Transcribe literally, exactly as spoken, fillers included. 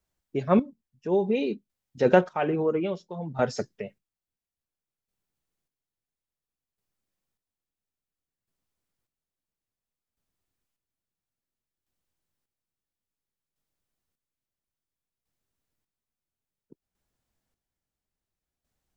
कि हम जो भी जगह खाली हो रही है उसको हम भर सकते हैं।